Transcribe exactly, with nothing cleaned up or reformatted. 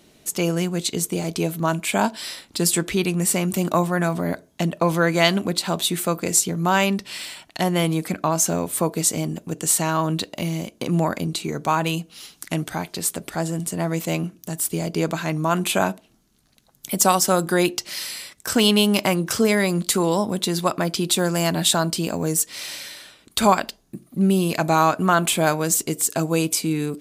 daily, which is the idea of mantra, just repeating the same thing over and over and over again, which helps you focus your mind. And then you can also focus in with the sound uh, more into your body and practice the presence and everything. That's the idea behind mantra. It's also a great cleaning and clearing tool, which is what my teacher, Leanna Shanti, always taught me about. Mantra was it's a way to